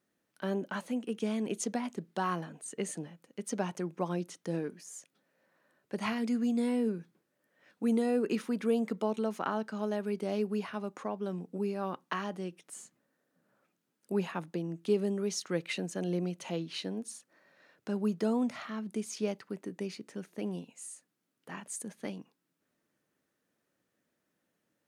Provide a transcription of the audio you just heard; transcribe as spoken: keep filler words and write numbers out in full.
And I think, again, it's about the balance, isn't it? It's about the right dose. But how do we know? We know if we drink a bottle of alcohol every day, we have a problem. We are addicts. We have been given restrictions and limitations, but we don't have this yet with the digital thingies. That's the thing.